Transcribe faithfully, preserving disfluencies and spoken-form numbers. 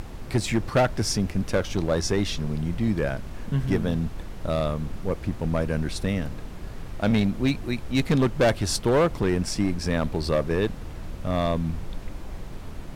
because you're practicing contextualization when you do that, mm-hmm. given um, what people might understand. I mean, we, we you can look back historically and see examples of it. Um,